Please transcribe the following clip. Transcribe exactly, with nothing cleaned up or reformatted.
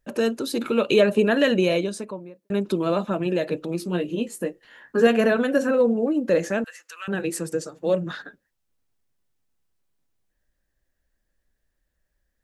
parte de tu círculo y al final del día ellos se convierten en tu nueva familia que tú mismo elegiste. O sea que realmente es algo muy interesante si tú lo analizas de esa forma.